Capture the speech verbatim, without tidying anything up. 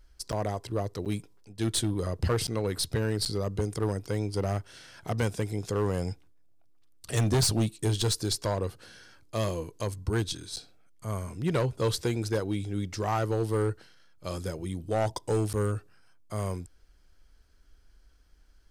thought out throughout the week due to uh, personal experiences that I've been through and things that I, I've been thinking through. And, and this week is just this thought of, of, of bridges. Um, you know, those things that we, we drive over, uh, that we walk over, um,